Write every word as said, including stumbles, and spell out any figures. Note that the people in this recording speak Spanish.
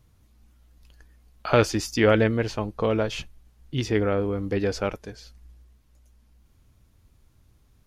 Asistió al Emerson College y se graduó en Bellas Artes.